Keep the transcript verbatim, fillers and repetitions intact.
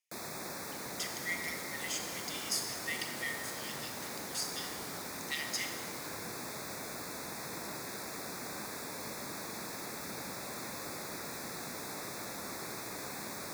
to create government issue I D so that they can verify that the person acting